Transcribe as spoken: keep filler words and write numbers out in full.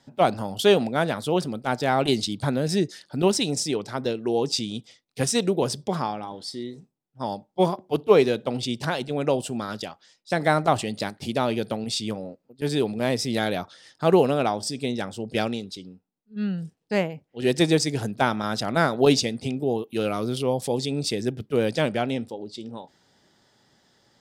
断齁，所以我们刚刚讲说为什么大家要练习判断，是很多事情是有它的逻辑，可是如果是不好的老师哦，不不对的东西，他一定会露出马脚。像刚刚道玄讲提到一个东西哦，就是我们刚才私底下聊，他如果那个老师跟你讲说不要念经，嗯，对，我觉得这就是一个很大的马脚。那我以前听过有的老师说佛经写是不对的，叫你不要念佛经哦。